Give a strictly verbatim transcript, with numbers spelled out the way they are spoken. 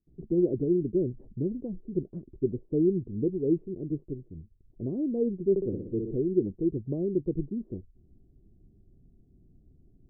Still, again and again, never did I see them act with the same deliberation and distinction, and I made the difference for a change in the state of mind of the producer.